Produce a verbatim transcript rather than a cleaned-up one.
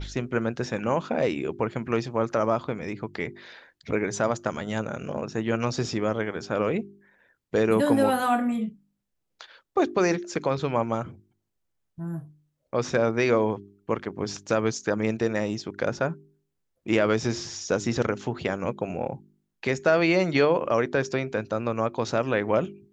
simplemente se enoja y, o por ejemplo, hoy se fue al trabajo y me dijo que regresaba hasta mañana, ¿no? O sea, yo no sé si va a regresar hoy, ¿Y pero dónde como, van a dormir? pues puede irse con su mamá. Ah, O sea, digo, porque pues, sabes, también tiene ahí su casa y a veces así se refugia, ¿no? Como que está bien, yo ahorita estoy intentando no acosarla igual,